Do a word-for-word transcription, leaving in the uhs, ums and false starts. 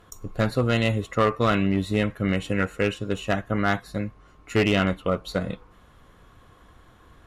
The Pennsylvania Historical and Museum Commission refers to the Shackamaxon Treaty on its website.